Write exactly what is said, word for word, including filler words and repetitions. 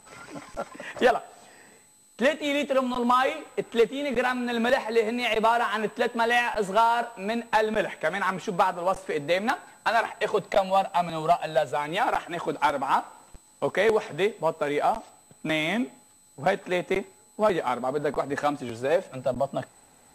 يلا ثلاثة لتر من المي، ثلاثين جرام من الملح اللي هن عباره عن ثلاث ملاعق صغار من الملح. كمان عم نشوف بعد الوصفه قدامنا. انا رح اخذ كم ورقه من اوراق اللازانيا؟ رح ناخذ اربعه. اوكي، وحده بهالطريقه، اثنين، وهي ثلاثه، وهي اربعه. بدك وحده خمسه جوزيف، انت ببطنك